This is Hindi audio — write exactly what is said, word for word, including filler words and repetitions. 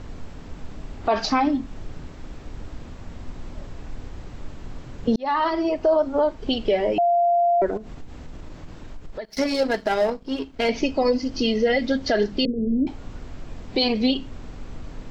परछाई। यार ये तो मतलब ठीक है। अच्छा ये बताओ कि ऐसी कौन सी चीज है जो चलती नहीं है फिर भी